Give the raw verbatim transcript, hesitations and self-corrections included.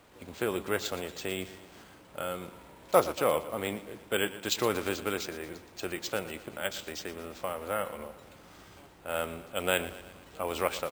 You can feel the grit on your teeth. Um, does the job, I mean, but it destroyed the visibility to the extent that you couldn't actually see whether the fire was out or not. Um, and then I was rushed up